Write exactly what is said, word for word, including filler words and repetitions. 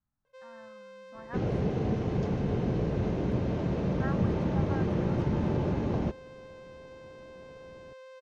Um, so I have